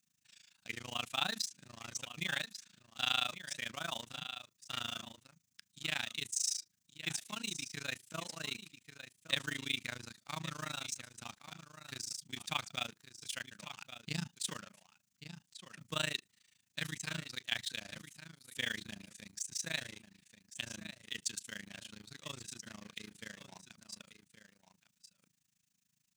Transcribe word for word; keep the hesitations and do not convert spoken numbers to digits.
I gave a lot of fives and a lot, a lot near it. Uh, stand by all of them. Uh, um, all of them. Yeah, it's yeah, it's funny it's, because I felt like because I felt every like week I was like, oh, I'm gonna run out of stuff to talk about because we've talked about because the record a lot. About yeah, sort of a lot. Yeah, sort of. But every time it was like actually, I every time it was like very many things to say, many things to and say. It just very naturally was like, oh, this is now a very long episode. A very long episode.